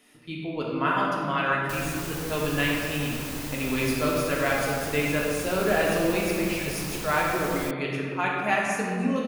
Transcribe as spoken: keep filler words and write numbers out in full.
People with mild to moderate cases of COVID nineteen. Anyways, folks, that wraps up today's episode. As always, make sure to subscribe wherever you get your podcasts, and we look